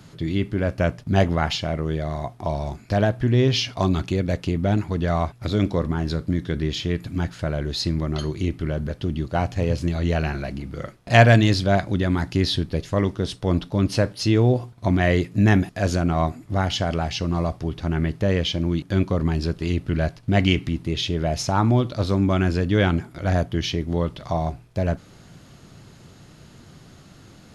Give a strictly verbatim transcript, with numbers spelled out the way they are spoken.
épületet megvásárolja a település annak érdekében, hogy a, az önkormányzat működését megfelelő színvonalú épületbe tudjuk áthelyezni a jelenlegiből. Erre nézve ugye már készült egy faluközpont koncepció, amely nem ezen a vásárláson alapult, hanem egy teljesen új önkormányzati épület megépítésével számolt, azonban ez egy olyan lehetőség volt a telep